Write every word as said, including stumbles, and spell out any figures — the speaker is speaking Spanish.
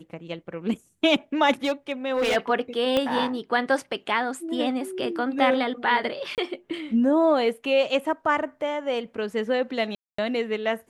explicaría el problema. Yo que me voy a ¿Pero por qué, contestar. Jenny? ¿Cuántos pecados tienes que contarle al No, padre? no, es que esa parte del proceso de planeación es de las